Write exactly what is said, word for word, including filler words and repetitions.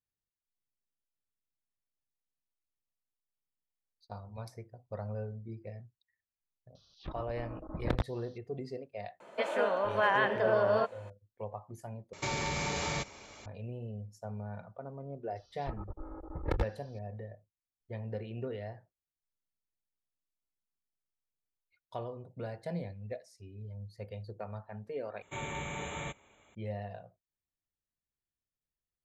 Sama sih Kak, kurang lebih kan. Kalau yang yang sulit itu di sini kayak, eee, pulau, eee, pulau Pakisang itu. Nah ini, sama apa namanya, belacan. Belacan nggak ada, yang dari Indo ya. Kalau untuk belacan ya enggak sih, yang saya kayak suka makan tuh ya orang ya